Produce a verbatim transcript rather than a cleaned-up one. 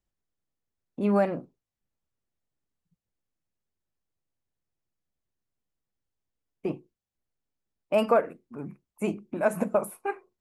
Y bueno, sí, en Cor- sí, los dos.